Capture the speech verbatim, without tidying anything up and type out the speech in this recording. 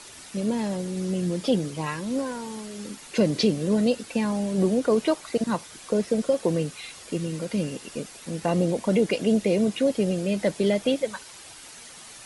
Nếu mà mình muốn chỉnh dáng, ơ, chuẩn chỉnh luôn ấy, theo đúng cấu trúc sinh học cơ xương khớp của mình thì mình có thể và mình cũng có điều kiện kinh tế một chút thì mình nên tập Pilates em ạ.